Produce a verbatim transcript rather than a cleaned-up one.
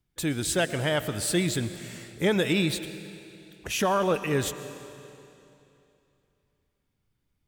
to the second half of the season. In the East, Charlotte is